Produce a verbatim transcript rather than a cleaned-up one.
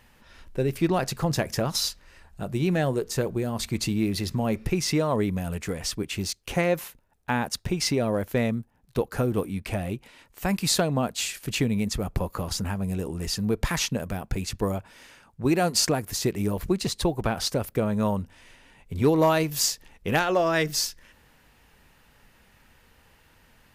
that if you'd like to contact us, uh, the email that uh, we ask you to use is my P C R email address, which is kev at p c r f m dot co dot u k. Thank you so much for tuning into our podcast and having a little listen. We're passionate about Peterborough. We don't slag the city off. We just talk about stuff going on in your lives, in our lives,